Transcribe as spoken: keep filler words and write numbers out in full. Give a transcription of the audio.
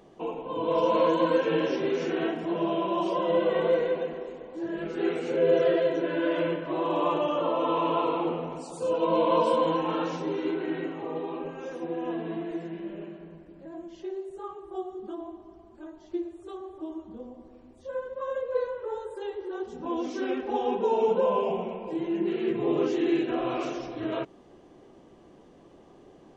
Boże, pogodą, i mi Boży dasz.